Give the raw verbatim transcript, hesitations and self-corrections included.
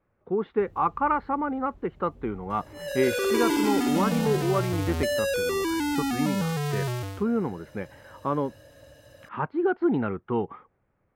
こうしてあからさまになってきたっていうのが、えー、しちがつの終わりの終わりに出てきたっていうのも一つ意味があって、というのもですね、あのはちがつになると